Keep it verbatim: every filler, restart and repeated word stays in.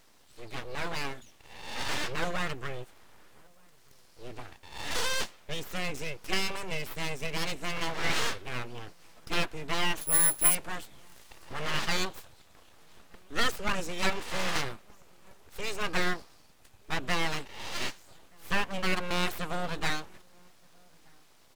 You got no air, you got no way to breathe. You don't. These things are common, these things are anything I worry about. You know, copy bar, small papers, when I health. This one is a young female. She's an adult, but barely. Certainly not a massive old adult.